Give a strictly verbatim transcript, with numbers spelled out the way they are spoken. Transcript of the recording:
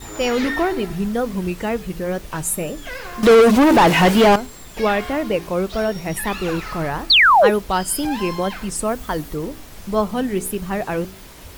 তেওঁলোকৰ বিভিন্ন ভূমিকাৰ ভিতৰত আছে দৌৰবোৰ বাধা দিয়া, কোৱাৰ্টাৰ বেকৰ ওপৰত হেঁচা প্ৰয়োগ কৰা আৰু পাছিং গেমত পিছৰ ফালটো বহল ৰিচিভাৰ আৰু